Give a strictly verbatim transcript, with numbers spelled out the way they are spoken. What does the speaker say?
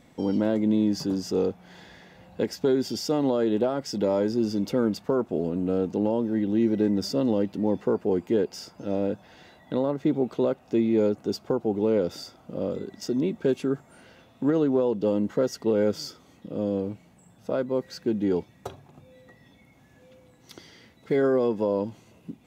When manganese is uh, exposed to sunlight, it oxidizes and turns purple, and uh, the longer you leave it in the sunlight, the more purple it gets. Uh, and a lot of people collect the uh, this purple glass. Uh, it's a neat picture, really well done, pressed glass. Uh, five bucks, good deal. Pair of uh,